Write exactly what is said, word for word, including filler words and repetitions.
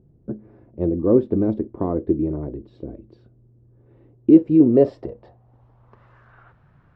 and the gross domestic product of the United States. If you missed it,